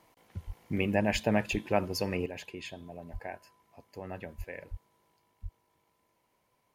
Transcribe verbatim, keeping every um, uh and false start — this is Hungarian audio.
Minden este megcsiklandozom éles késemmel a nyakát, attól nagyon fél.